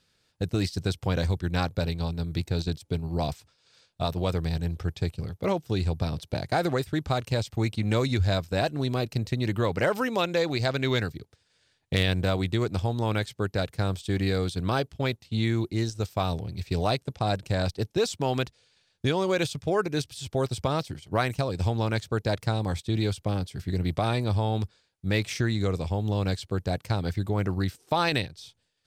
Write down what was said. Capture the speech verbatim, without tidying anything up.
At least at this point, I hope you're not betting on them because it's been rough. Uh, the weatherman in particular. But hopefully he'll bounce back. Either way, three podcasts per week. You know you have that, and we might continue to grow. But every Monday, we have a new interview. And uh, we do it in the home loan expert dot com studios. And my point to you is the following. If you like the podcast, at this moment, the only way to support it is to support the sponsors. Ryan Kelly, the home loan expert dot com, our studio sponsor. If you're going to be buying a home, make sure you go to the home loan expert dot com. If you're going to refinance,